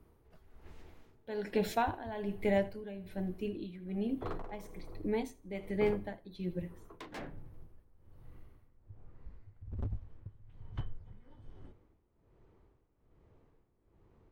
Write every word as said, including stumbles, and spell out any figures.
Pel que fa a la literatura infantil i juvenil, ha escrit més de trenta llibres.